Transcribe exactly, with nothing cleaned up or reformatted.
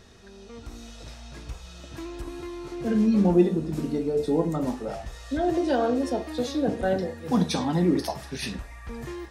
നീ മൊബൈലിൽ കുത്തി പിടിക്കുക ചോറിനാ നോക്കുക. ഞാൻ എന്റെ ചാനലിന് സബ്സ്ക്രിപ്ഷൻ എത്രയാണ്? ഒരു ചാനലിൽ ഒരു സബ്സ്ക്രിപ്ഷൻ